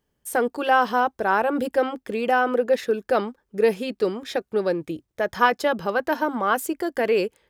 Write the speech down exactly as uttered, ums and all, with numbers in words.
सङ्कुलाः प्रारम्भिकं क्रीडामृगशुल्कं ग्रहीतुं शक्नुवन्ति, तथा च भवतः मासिक करे